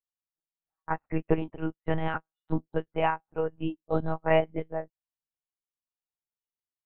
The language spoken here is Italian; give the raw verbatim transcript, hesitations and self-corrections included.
Ha scritto l'introduzione a tutto il teatro di Honoré de Balzac.